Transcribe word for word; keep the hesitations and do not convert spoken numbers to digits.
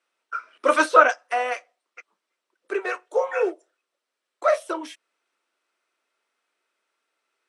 Professora, é, primeiro, como, quais são os